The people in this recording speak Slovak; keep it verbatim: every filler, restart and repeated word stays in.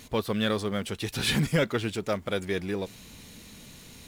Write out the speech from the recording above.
potom nerozumiem, čo tieto ženy akože čo tam predviedli.